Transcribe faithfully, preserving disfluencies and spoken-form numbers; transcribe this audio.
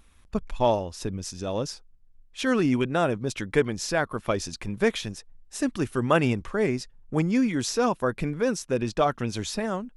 "But, Paul," said Missus Ellis, "surely you would not have Mister Goodman sacrifice his convictions simply for money and praise, when you yourself are convinced that his doctrines are sound."